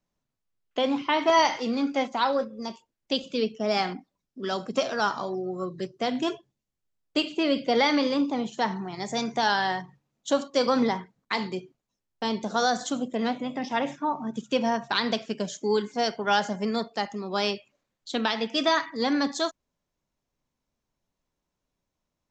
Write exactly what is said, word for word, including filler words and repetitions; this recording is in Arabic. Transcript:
تاني حاجة ان انت تتعود انك تكتب الكلام، ولو بتقرا او بتترجم تكتب الكلام اللي انت مش فاهمه. يعني مثلا انت شفت جملة عدت، فانت خلاص تشوف الكلمات اللي انت مش عارفها وهتكتبها في عندك في كشكول، في كراسة، في النوت بتاعت الموبايل، عشان بعد كده لما تشوف